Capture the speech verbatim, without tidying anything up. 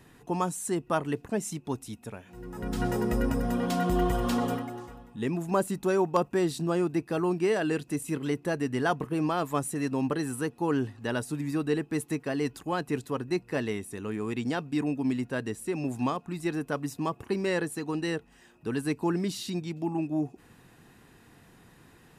Commencez par les principaux titres. Les mouvements citoyens au Bapège Noyau de Kalongue alertent sur l'état de délabrement avancé de nombreuses écoles dans la sous-division de l'E P S T Calais trois en territoire de Calais. Selon Yoweri Nyabirungu, militant de ces mouvements, plusieurs établissements primaires et secondaires, dont les écoles Mishingi Bulungu